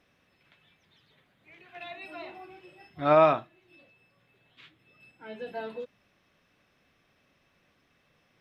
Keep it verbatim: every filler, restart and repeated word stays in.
हां आज